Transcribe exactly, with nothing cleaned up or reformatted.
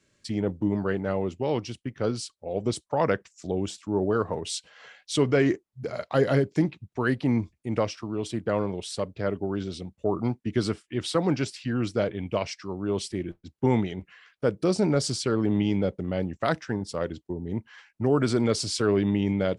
seeing a boom right now as well, just because all this product flows through a warehouse. So they, I, I think breaking industrial real estate down in those subcategories is important, because if, if someone just hears that industrial real estate is booming, that doesn't necessarily mean that the manufacturing side is booming, nor does it necessarily mean that